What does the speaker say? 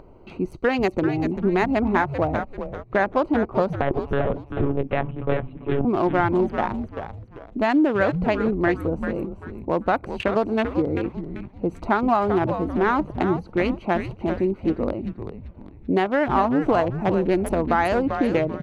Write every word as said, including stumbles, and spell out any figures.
He sprang at the man, who met him halfway, grappled him close by the throat, and threw him over on his back. Then the rope tightened mercilessly, while Buck struggled in a fury, his tongue lolling out of his mouth and his great chest panting futilely. Never in all his life had he been so vilely treated